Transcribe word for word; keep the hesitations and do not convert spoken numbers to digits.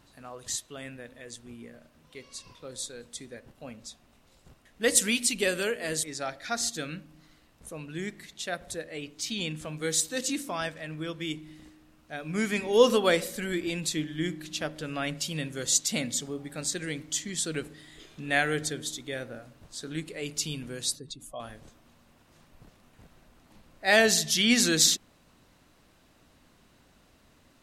And I'll explain that as we uh, get closer to that point. Let's read together, as is our custom, from Luke chapter eighteen, from verse thirty-five, and we'll be uh, moving all the way through into Luke chapter nineteen and verse ten. So we'll be considering two sort of narratives together. So Luke eighteen, verse thirty-five. As Jesus